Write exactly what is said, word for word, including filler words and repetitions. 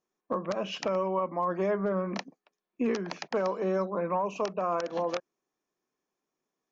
Ernesto Margevin, he fell ill and also died while there.